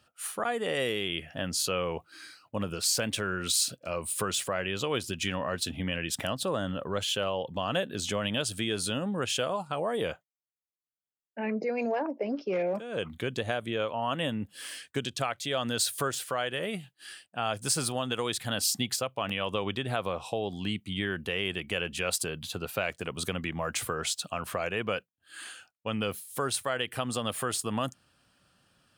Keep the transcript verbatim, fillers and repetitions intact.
Friday. And so one of the centers of First Friday is always the Juneau Arts and Humanities Council, and Rochelle Bonnet is joining us via Zoom. Rochelle, how are you? I'm doing well, thank you. Good. Good to have you on, and good to talk to you on this First Friday. Uh, this is one that always kind of sneaks up on you, although we did have a whole leap year day to get adjusted to the fact that it was going to be March first on Friday. But when the First Friday comes on the first of the month,